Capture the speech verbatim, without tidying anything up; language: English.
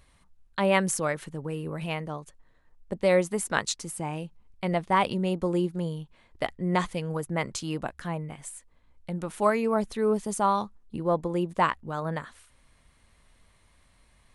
I am sorry for the way you were handled, but there is this much to say, and of that you may believe me, that nothing was meant to you but kindness, and before you are through with us all, you will believe that well enough.